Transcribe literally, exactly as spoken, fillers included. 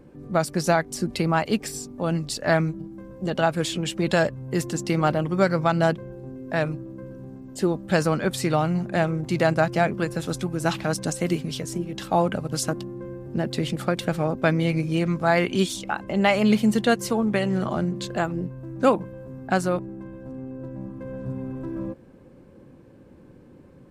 was gesagt zu Thema X und ähm, eine Dreiviertelstunde später ist das Thema dann rübergewandert ähm, zu Person Y, ähm, die dann sagt, ja, übrigens, das, was du gesagt hast, das hätte ich mich jetzt nie getraut, aber das hat natürlich einen Volltreffer bei mir gegeben, weil ich in einer ähnlichen Situation bin und ähm, so, also